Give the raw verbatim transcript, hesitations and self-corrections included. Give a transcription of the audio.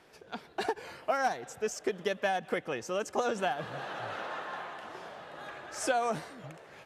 All right, this could get bad quickly, so let's close that. So